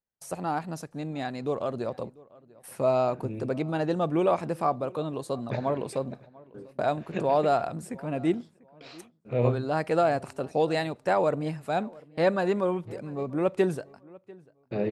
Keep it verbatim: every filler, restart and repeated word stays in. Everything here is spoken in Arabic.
بس احنا احنا ساكنين يعني دور ارضي يعتبر. فكنت بجيب مم. مناديل مبلوله واحدفها على البلكونه اللي قصادنا، العماره اللي قصادنا. فاهم، كنت بقعد امسك مناديل اه. وابلها كده يعني تحت الحوض يعني وبتاع وارميها. فاهم، هي المناديل المبلولة بت- مبلوله بتلزق.